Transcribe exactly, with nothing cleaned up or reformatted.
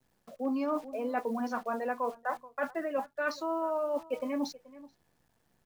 junio en la comuna de San Juan de la Costa. Parte de los casos que tenemos